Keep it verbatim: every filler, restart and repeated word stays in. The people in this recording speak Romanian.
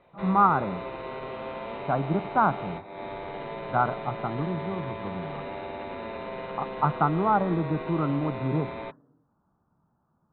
mare și ai dreptate, dar asta nu rezolvă problema. Asta nu are legătură în mod direct